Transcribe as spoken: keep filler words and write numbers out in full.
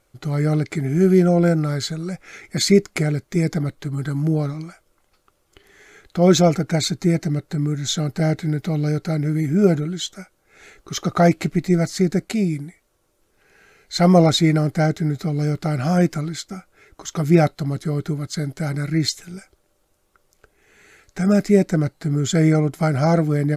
Tuo jollekin hyvin olennaiselle ja sitkeälle tietämättömyyden muodolle. Toisaalta tässä tietämättömyydessä on täytynyt olla jotain hyvin hyödyllistä, koska kaikki pitivät siitä kiinni. Samalla siinä on täytynyt olla jotain haitallista, koska viattomat joutuivat sen tähden ristille. Tämä tietämättömyys ei ollut vain harvojen ja